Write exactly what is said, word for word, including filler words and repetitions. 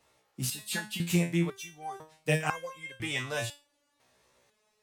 He said, church, you can't be what you want, that I want you to be unless